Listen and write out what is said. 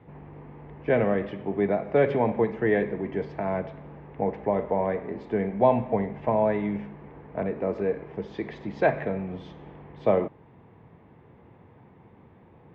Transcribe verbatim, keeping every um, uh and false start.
generated will be that thirty-one point three eight that we just had multiplied by, it's doing one point five, and it does it for sixty seconds. So